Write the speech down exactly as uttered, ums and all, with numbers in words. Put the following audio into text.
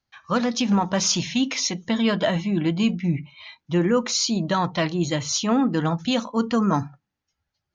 Relativement pacifique, cette période a vu le début de l'occidentalisation de l'Empire ottoman.